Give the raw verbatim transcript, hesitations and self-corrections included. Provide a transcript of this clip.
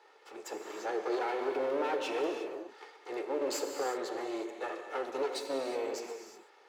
for the temporary out, but I would imagine, and it wouldn't surprise me, that over the next few years,